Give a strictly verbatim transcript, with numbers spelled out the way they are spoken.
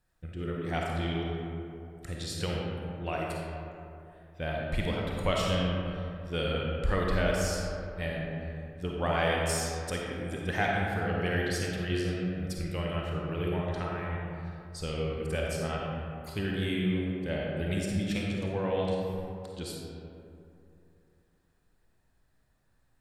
do whatever you have to do. I just don't like that people have to question the protests and the riots. It's like they're happening for a very distinct reason. It's been going on for a really long time. So if that's not clear to you, that there needs to be change in the world, just